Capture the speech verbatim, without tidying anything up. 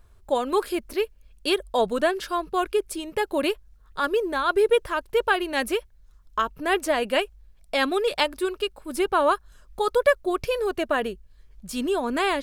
কর্মক্ষেত্রে এর অবদান সম্পর্কে চিন্তা করে আমি না ভেবে থাকতে পারি না যে আপনার জায়গায় এমনই একজনকে খুঁজে পাওয়া কতটা কঠিন হতে পারে যিনি অনায়াসে